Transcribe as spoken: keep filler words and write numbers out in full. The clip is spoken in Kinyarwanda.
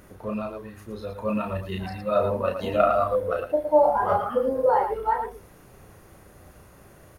kuko nabo bifuza ko na bagenzi babo bagira aho baba.